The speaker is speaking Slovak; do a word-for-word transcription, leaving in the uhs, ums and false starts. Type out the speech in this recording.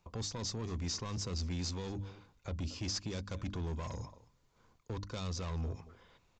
a poslal svojho vyslanca s výzvou, aby Chizkia kapituloval. Odkázal mu: